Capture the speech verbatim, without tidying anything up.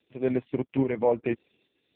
delle strutture volte